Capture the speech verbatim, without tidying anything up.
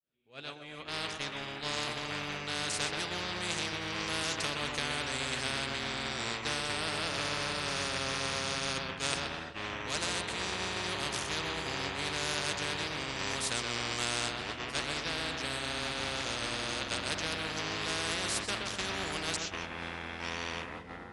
ولو يؤاخذ الله الناس بظلمهم ما ترك عليها من دابة ولكن يؤخرهم إلى أجل مسمى فإذا جاء أجلهم لا يستأخرون